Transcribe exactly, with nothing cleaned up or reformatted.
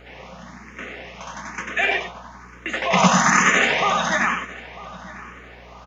Enemy spot!